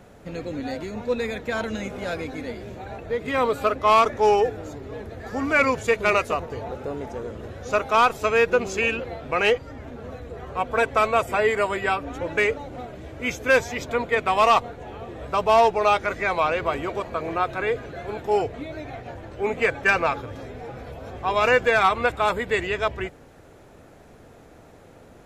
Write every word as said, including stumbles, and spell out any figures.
को मिलेगी, उनको लेकर क्या रणनीति आगे की रहेगी? देखिए, हम सरकार को खुले रूप से कहना चाहते हैं, सरकार संवेदनशील बने, अपने तानाशाही रवैया छोड़े, इस तरह सिस्टम के द्वारा दबाव बना करके हमारे भाइयों को तंग ना करे, उनको उनकी हत्या ना करे। हमारे हमने काफी देर का